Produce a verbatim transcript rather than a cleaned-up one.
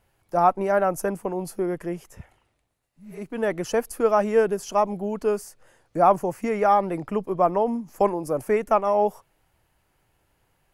Da hat nie einer einen Cent von uns für gekriegt. Ich bin der Geschäftsführer hier des Schrabbengutes. Wir haben vor vier Jahren den Club übernommen, von unseren Vätern auch.